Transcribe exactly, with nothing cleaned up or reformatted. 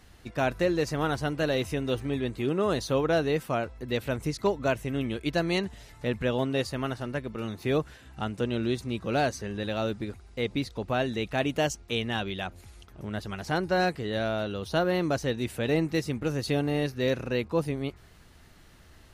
El cartel de Semana Santa de la edición dos mil veintiuno es obra de, Far- de Francisco Garcinuño y también el pregón de Semana Santa que pronunció Antonio Luis Nicolás, el delegado epi- episcopal de Cáritas en Ávila. Una Semana Santa que ya lo saben va a ser diferente, sin procesiones, de recogimiento